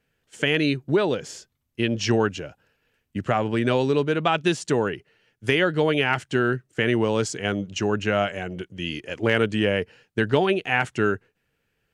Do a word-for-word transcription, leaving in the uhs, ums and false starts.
Fannie Willis in Georgia. You probably know a little bit about this story. They are going after Fannie Willis and Georgia and the Atlanta D A. They're going after